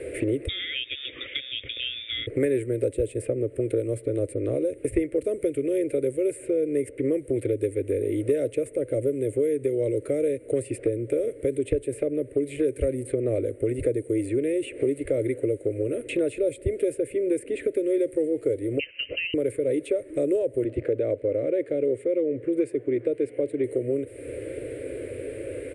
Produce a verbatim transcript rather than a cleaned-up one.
finit. Management a ceea ce înseamnă punctele noastre naționale. Este important pentru noi, într-adevăr, să ne exprimăm punctele de vedere. Ideea aceasta că avem nevoie de o alocare consistentă pentru ceea ce înseamnă politicile tradiționale, politica de coeziune și politica agricolă comună și, în același timp, trebuie să fim deschiși către noile provocări. Mă refer aici la noua politică de apărare, care oferă un plus de securitate spațiului comun